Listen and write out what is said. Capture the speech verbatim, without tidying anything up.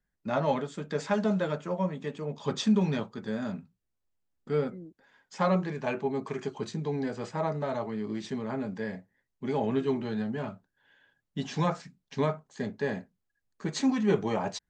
나는 어렸을 때 살던 데가 조금 이게 좀 거친 동네였거든. 그 음, 사람들이 날 보면 그렇게 거친 동네에서 살았나라고 의심을 하는데 우리가 어느 정도였냐면 이 중학생 중학생 때 그 친구 집에 모여